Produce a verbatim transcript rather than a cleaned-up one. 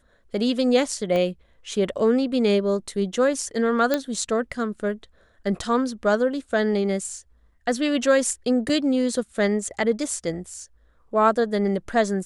that even yesterday she had only been able to rejoice in her mother's restored comfort and Tom's brotherly friendliness, as we rejoice in good news of friends at a distance, rather than in the presence